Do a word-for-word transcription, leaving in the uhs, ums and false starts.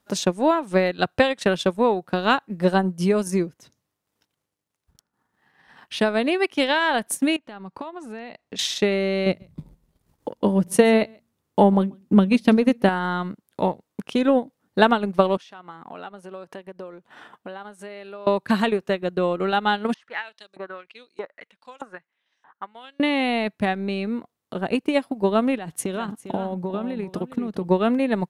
השבוע, ולפרק של השבוע הוא קרא גרנדיוזיות. עכשיו, אני מכירה על עצמי את המקום הזה, שרוצה, או מרגיש תמיד את ה... או כאילו, למה אני כבר לא שמה, או למה זה לא יותר גדול, או למה זה לא קהל יותר גדול, או למה אני לא משפיעה יותר בגדול, כאילו, את הכל הזה. המון פעמים ראיתי איך הוא גורם לי לעצירה, או גורם לי להתרוקנות, או גורם לי למקום,